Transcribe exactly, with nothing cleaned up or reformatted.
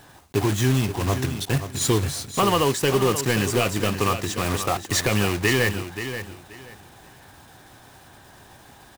でこれじゅうににこうなってるんですね。そうです。まだまだお聞きしたいことが尽きないんですが、時間となってしまいました。石川稔デイリーライフ。